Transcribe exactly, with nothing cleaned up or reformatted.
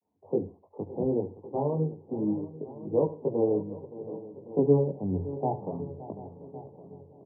Taste, prepare the flour, cheese, yolks of eggs, sugar, and the saffron.